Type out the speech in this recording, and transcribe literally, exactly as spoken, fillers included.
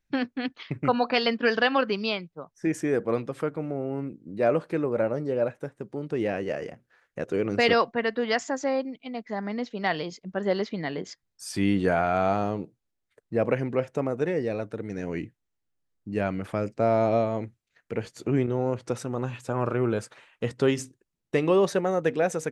Como que le entró el remordimiento. Sí, sí, de pronto fue como un, ya los que lograron llegar hasta este punto, ya, ya, ya, ya tuvieron suerte. Pero, pero tú ya estás en, en exámenes finales, en parciales finales. Sí, ya, ya por ejemplo esta materia ya la terminé hoy. Ya me falta, pero est- uy no, estas semanas están horribles. Estoy, tengo dos semanas de clases